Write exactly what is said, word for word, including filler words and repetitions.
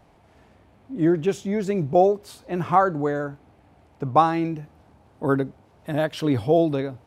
You're just using bolts and hardware to bind or to actually hold a